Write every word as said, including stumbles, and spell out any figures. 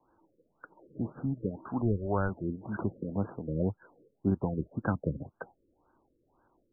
Ici, dans tous les rouages de l'éducation nationale et dans le site internet.